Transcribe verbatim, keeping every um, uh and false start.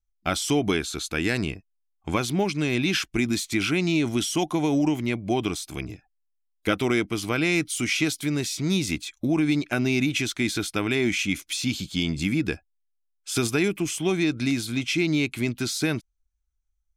Особое состояние возможное лишь при достижении высокого уровня бодрствования, которое позволяет существенно снизить уровень анеирической составляющей в психике индивида, создает условия для извлечения квинтэссенции